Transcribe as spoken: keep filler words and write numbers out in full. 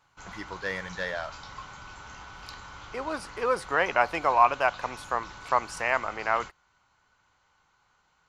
people day in and day out. It was it was great. I think a lot of that comes from from Sam. I mean, I would